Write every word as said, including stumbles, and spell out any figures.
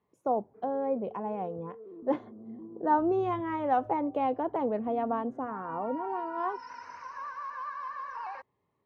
ศพเอยหรืออะไรอย่างเงี้ย แล้ว แล้วมียังไง แล้วแฟนแกก็แต่งเป็นพยาบาลสาว น่ารัก